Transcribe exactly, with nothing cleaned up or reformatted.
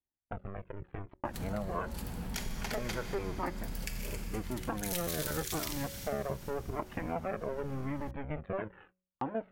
Doesn't make any sense, but you know what? These are things like this. If this is something you're going to listen to an episode or fourth watching of it, or when you really dig into it, I'm